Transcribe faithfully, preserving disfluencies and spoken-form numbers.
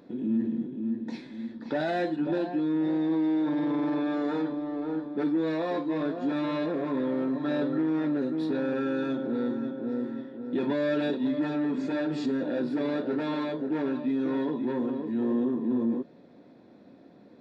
قدر بدون بگو آقا جان ممنونتم یه بار دیگر رو فرش ازاد را بردی آقا جان